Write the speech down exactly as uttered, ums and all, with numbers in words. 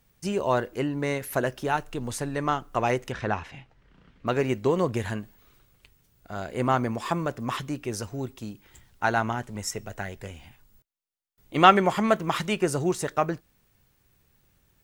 اور علم فلکیات کے مسلمہ قواعد کے خلاف ہیں، مگر یہ دونوں گرہن امام محمد مہدی کے ظہور کی علامات میں سے بتائے گئے ہیں۔ امام محمد مہدی کے ظہور سے قبل